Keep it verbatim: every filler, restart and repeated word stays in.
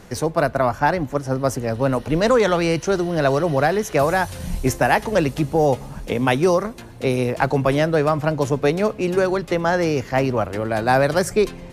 Empezó para trabajar en Fuerzas Básicas. Bueno, primero ya lo había hecho Edwin El Agüero Morales, que ahora estará con el equipo eh, mayor, eh, acompañando a Iván Franco Sopeño, y luego el tema de Jairo Arriola. La verdad es que